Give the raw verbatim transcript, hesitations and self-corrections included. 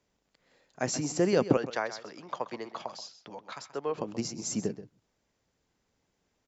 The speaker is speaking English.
I sincerely apologize for the inconvenient caused to our customer from this incident.